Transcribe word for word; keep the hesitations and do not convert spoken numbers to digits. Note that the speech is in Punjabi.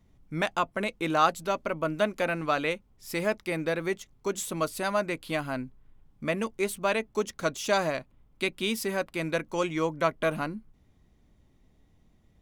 ਮੈਂ ਆਪਣੇ ਇਲਾਜ ਦਾ ਪ੍ਰਬੰਧਨ ਕਰਨ ਵਾਲੇ ਸਿਹਤ ਕੇਂਦਰ ਵਿੱਚ ਕੁੱਝ ਸਮੱਸਿਆਵਾਂ ਦੇਖੀਆਂ ਹਨ। ਮੈਨੂੰ ਇਸ ਬਾਰੇ ਕੁੱਝ ਖਦਸ਼ਾ ਹੈ ਕਿ ਕੀ ਸਿਹਤ ਕੇਂਦਰ ਕੋਲ ਯੋਗ ਡਾਕਟਰ ਹਨ।